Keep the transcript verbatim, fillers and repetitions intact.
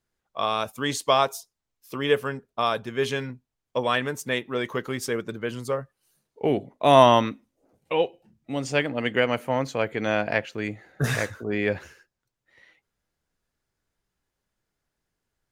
uh, three spots, three different uh, division alignments. Nate, really quickly, say what the divisions are. Oh, um, oh, one second. Let me grab my phone so I can uh, actually, actually. Uh...